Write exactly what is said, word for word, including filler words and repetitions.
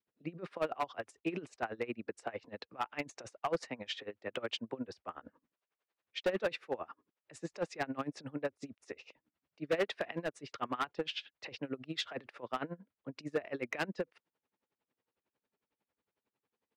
liebevoll auch als Edelstar-Lady bezeichnet, war einst das Aushängeschild der Deutschen Bundesbahn. Stellt euch vor, es ist das Jahr neunzehnhundertsiebzig. Die Welt verändert sich dramatisch, Technologie schreitet voran und dieser elegante